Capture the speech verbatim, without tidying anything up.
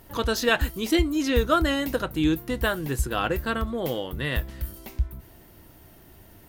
今年はにせんにじゅうごねんとかって言ってたんですが、あれからもうね、